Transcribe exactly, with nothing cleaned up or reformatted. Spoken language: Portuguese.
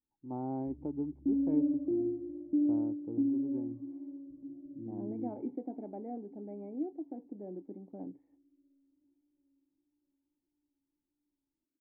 Mas tá dando tudo certo, assim. Tá, tá dando tudo bem. E... Ah, legal. E você tá trabalhando também aí ou tá só estudando por enquanto?